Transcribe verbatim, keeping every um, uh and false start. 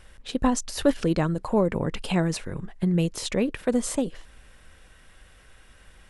She passed swiftly down the corridor to Kara's room and made straight for the safe.